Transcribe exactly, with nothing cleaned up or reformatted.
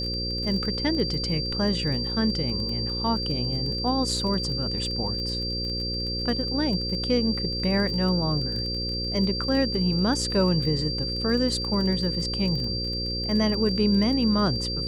and pretended to take pleasure in hunting and hawking and all sorts of other sports. But at length the king could bear it no longer, and declared that he must go and visit the furthest corners of his kingdom, and that it would be many months before